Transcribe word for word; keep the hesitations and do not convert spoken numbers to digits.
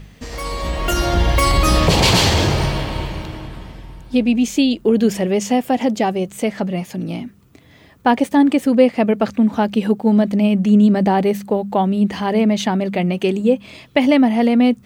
ये BBC Urdu service है। फरहत जावेद से खबरें सुनिए। पाकिस्तान के सूबे खैबर पख्तूनख्वा की हुकूमत ने दीनी मदारिस को कौमी धारे में शामिल करने के लिए पहले मरहले में